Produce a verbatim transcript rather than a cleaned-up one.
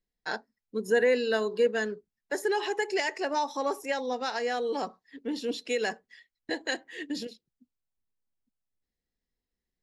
آه، موتزاريلا وجبن. بس لو هتاكلي اكله بقى وخلاص، يلا بقى يلا، مش مشكله. مش مش